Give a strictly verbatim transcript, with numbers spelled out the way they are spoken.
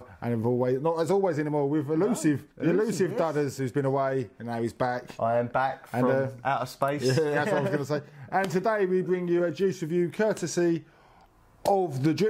And we've always, not as always anymore, with Elusive, no, the Elusive yes. Dudders, who's been away, and now he's back. I am back from and, uh, outer space. Yeah, that's what I was going to say. And today we bring you a juice review courtesy of the juice.